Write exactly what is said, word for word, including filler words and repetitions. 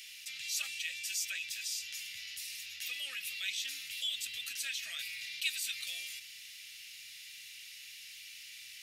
Subject to status. For more information or to book a test drive, give us a call